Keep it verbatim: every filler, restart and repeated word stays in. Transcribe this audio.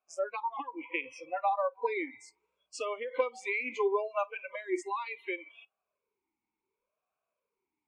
They're not our ways, and they're not our plans. So here comes the angel rolling up into Mary's life, and